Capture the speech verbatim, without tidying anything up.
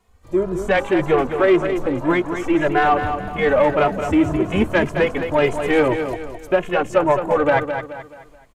Student section is going crazy. It's been great to see them out here to open up the season. The defense making plays too, especially on some of our quarterback